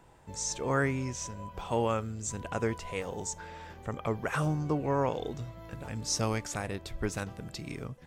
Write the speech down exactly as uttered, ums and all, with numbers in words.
stories and poems and other tales from around the world, and I'm so excited to present them to you.